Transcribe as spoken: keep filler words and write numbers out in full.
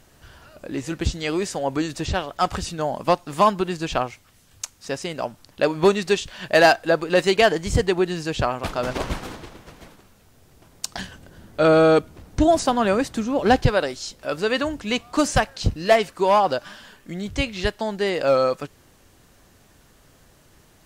Les Zulpechinni russes ont un bonus de charge impressionnant, vingt, vingt bonus de charge. C'est assez énorme. La bonus de elle a, la, la vieille garde a dix-sept de bonus de charge hein, quand même. Euh, pour concernant les Russes, toujours la cavalerie. Euh, vous avez donc les Cossacks Life Guard, unité que j'attendais. Euh,